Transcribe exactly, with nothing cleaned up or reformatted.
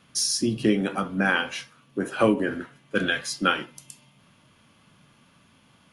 seeking a match with Hogan the next night.